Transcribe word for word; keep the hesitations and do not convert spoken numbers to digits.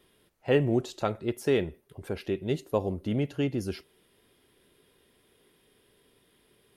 Helmut tankt E zehn und versteht nicht, warum Dimitri diese Sp